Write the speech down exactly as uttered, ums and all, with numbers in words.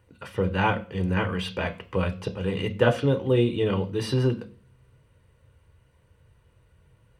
for that in that respect. But but it, it definitely, you know, this is a